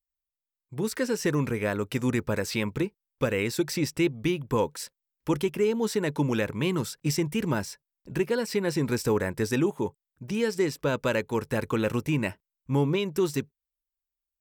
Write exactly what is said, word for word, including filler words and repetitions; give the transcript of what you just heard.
¿Buscas hacer un regalo que dure para siempre? Para eso existe Big Box, porque creemos en acumular menos y sentir más. Regala cenas en restaurantes de lujo, días de spa para cortar con la rutina, momentos de